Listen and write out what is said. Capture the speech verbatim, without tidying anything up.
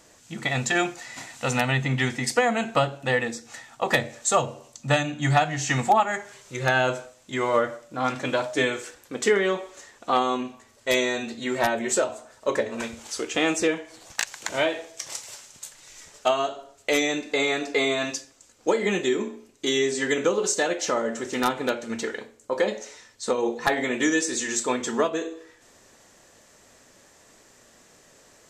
You can too. Doesn't have anything to do with the experiment, but there it is. Okay, so then you have your stream of water, you have your non-conductive material, um, and you have yourself. Okay, let me switch hands here. All right. Uh, and, and, and what you're going to do is you're going to build up a static charge with your non-conductive material. Okay? So how you're going to do this is you're just going to rub it